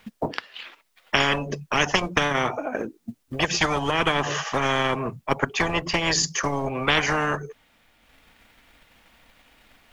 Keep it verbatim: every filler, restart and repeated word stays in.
And I think that gives you a lot of um, opportunities to measure